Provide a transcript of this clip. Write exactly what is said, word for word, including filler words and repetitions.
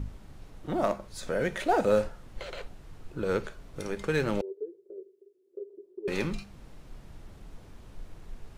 Well, it's very clever. Look, when we put in a stream,